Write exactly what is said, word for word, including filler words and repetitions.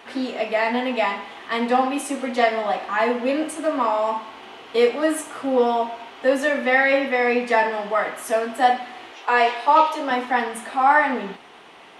Repeat again and again, and don't be super general. Like, I went to the mall, it was cool. Those are very, very general words. So instead, I hopped in my friend's car and we